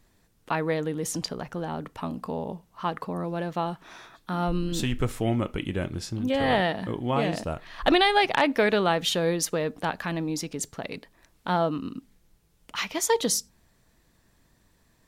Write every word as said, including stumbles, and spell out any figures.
I rarely listen to like loud punk or hardcore or whatever. Um, so you perform it, but you don't listen yeah, to it. Why yeah. is that? I mean, I like I go to live shows where that kind of music is played. Um, I guess I just